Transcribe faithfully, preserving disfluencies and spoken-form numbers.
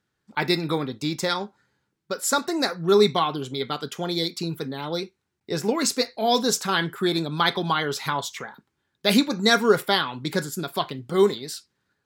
I didn't go into detail, but something that really bothers me about the twenty eighteen finale is Laurie spent all this time creating a Michael Myers house trap that he would never have found because it's in the fucking boonies.